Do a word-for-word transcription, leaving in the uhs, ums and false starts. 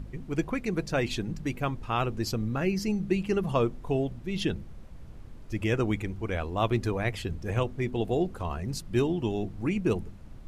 with a quick invitation to become part of this amazing beacon of hope called Vision. Together we can put our love into action to help people of all kinds build or rebuild them.